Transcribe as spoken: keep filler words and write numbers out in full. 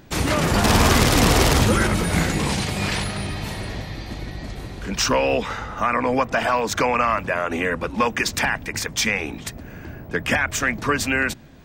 Control, I don't know what the hell is going on down here, but Locust tactics have changed. They're capturing prisoners